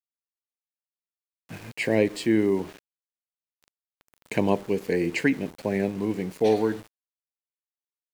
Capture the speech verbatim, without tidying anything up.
try to come up with a treatment plan moving forward.